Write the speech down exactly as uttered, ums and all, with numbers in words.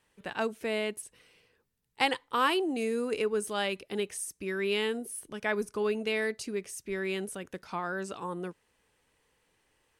the outfits. And I knew it was like an experience. Like I was going there to experience like the cars on the